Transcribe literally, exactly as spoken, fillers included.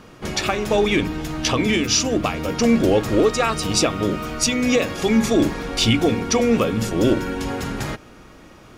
拆包运承运数百个中国国家级项目，经验丰富，提供中文服务。